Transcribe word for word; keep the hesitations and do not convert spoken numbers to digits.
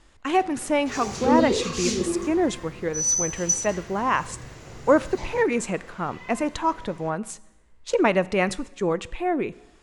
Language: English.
I have been saying how glad I should be if the Skinners were here this winter instead of last, or if the Perrys had come, as I talked of once. She might have danced with George Perry,